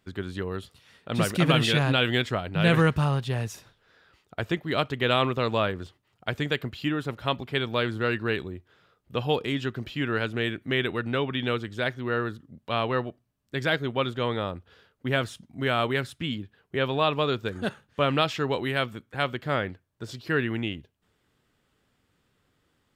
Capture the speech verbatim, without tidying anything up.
as good as yours. I'm Just not, give I'm it not, a even gonna, not even going to try. Not Never even. apologize. I think we ought to get on with our lives. I think that computers have complicated lives very greatly. The whole age of computer has made made it where nobody knows exactly where is uh, where exactly what is going on. We have we uh, we have speed. We have a lot of other things, but I'm not sure what we have the, have the kind the security we need.